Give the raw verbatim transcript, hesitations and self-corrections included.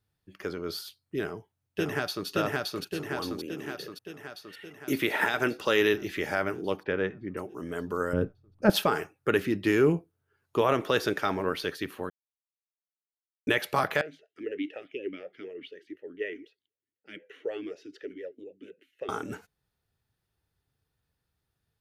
because it was, you know, didn't have some stuff, didn't have some, didn't have some, didn't have some, didn't have some, didn't have some. If you haven't played it, if you haven't looked at it, if you don't remember it, that's fine. But if you do, go out and play some Commodore sixty-four. Next podcast, I'm going to be talking about Commodore sixty-four games. I promise it's going to be a little bit fun.